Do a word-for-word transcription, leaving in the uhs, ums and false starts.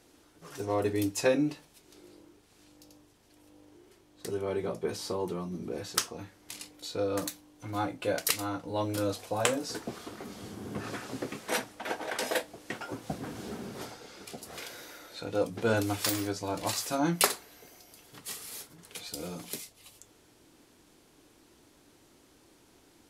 they've already been tinned, so they've already got a bit of solder on them basically. So I might get my long nose pliers. So I don't burn my fingers like last time. So